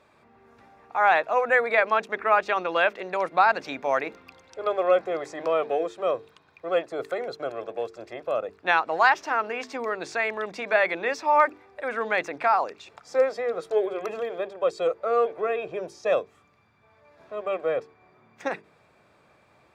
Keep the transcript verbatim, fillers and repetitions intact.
All right, over there we got Munch McCrotch on the left, endorsed by the Tea Party. And on the right there we see Maya Bolswell, related to a famous member of the Boston Tea Party. Now, the last time these two were in the same room teabagging this hard, they was roommates in college. It says here the sport was originally invented by Sir Earl Grey himself. How about that?